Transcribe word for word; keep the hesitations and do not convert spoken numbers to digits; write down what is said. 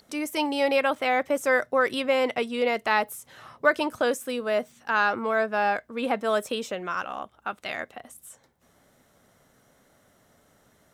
Inducing neonatal therapists or, or even a unit that's working closely with uh, more of a rehabilitation model of therapists.